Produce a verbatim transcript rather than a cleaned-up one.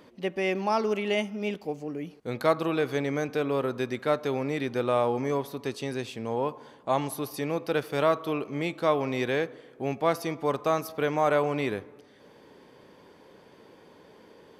de pe malurile Milcovului. În cadrul evenimentelor dedicate unirii de la o mie opt sute cincizeci și nouă, am susținut referatul Mica Unire, un pas important spre Marea Unire.